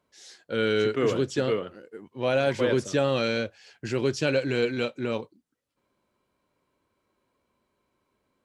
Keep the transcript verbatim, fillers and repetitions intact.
Euh, peux, je, ouais, retiens, peux, ouais. euh, voilà, je retiens, euh, je retiens le, le, le, leur